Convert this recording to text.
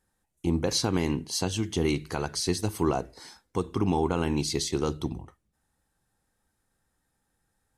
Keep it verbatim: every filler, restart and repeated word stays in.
Inversament, s'ha suggerit que l'excés de folat pot promoure la iniciació del tumor.